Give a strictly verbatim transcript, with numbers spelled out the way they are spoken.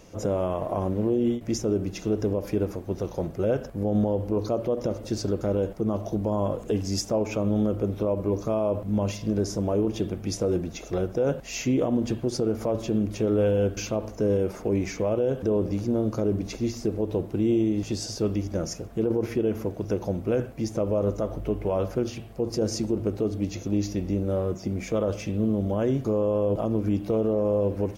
anului. Pista de biciclete va fi refăcută complet. Vom bloca toate accesele care până acum existau, și anume pentru a bloca mașinile să mai urce pe pista de biciclete, și am început să refacem cele șapte foișoare de odihnă în care bicicliștii se pot opri și să se odihnească. Ele vor fi refăcute complet, pista va arăta cu totul altfel și pot să asigur pe toți bicicliștii din Timișoara și nu numai că anul viitor vor